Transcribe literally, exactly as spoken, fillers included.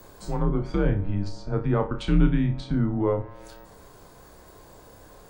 One other thing, he's had the opportunity to uh,